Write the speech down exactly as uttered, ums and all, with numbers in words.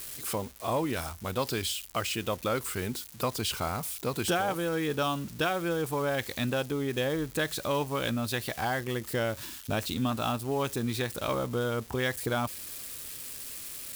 Ik van, oh ja, maar dat is, als je dat leuk vindt, dat is gaaf. Dat is daar tof. wil je dan, daar wil je voor werken. En daar doe je de hele tekst over. En dan zeg je eigenlijk, uh, laat je iemand aan het woord en die zegt, oh, we hebben een project gedaan.